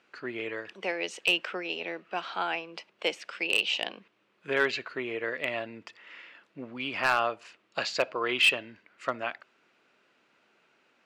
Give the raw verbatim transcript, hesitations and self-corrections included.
creator. There is a creator behind this creation. There is a creator, and we have a separation from that.